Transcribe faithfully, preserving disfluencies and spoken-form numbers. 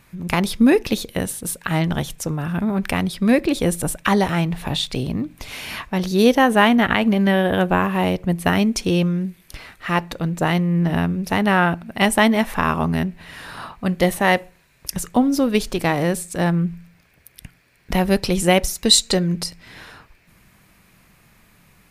gar nicht möglich ist, es allen recht zu machen und gar nicht möglich ist, dass alle einen verstehen, weil jeder seine eigene innere Wahrheit mit seinen Themen hat und seinen, ähm, seiner, äh, seine Erfahrungen. Und deshalb es umso wichtiger ist, ähm, da wirklich selbstbestimmt